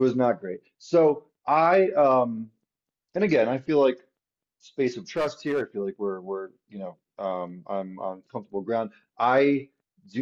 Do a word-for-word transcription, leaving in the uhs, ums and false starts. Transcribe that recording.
was not great. So I, um, and again, I feel like space of trust here. I feel like we're we're you know um, I'm on comfortable ground. I do